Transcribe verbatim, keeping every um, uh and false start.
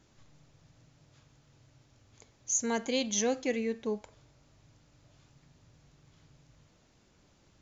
смотреть джокер ютуб